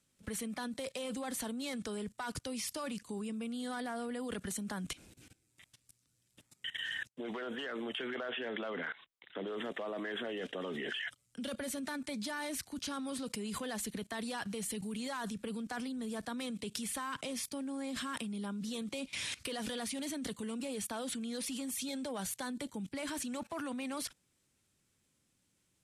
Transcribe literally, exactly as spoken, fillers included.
Representante Eduard Sarmiento del Pacto Histórico, bienvenido a la W, representante. Muy buenos días, muchas gracias, Laura. Saludos a toda la mesa y a toda la audiencia. Representante, ya escuchamos lo que dijo la secretaria de Seguridad y preguntarle inmediatamente, quizá esto no deja en el ambiente que las relaciones entre Colombia y Estados Unidos siguen siendo bastante complejas y no por lo menos